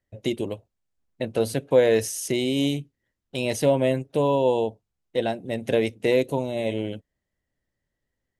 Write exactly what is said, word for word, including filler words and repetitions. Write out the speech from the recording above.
título. Entonces, pues sí, en ese momento el an- me entrevisté con el,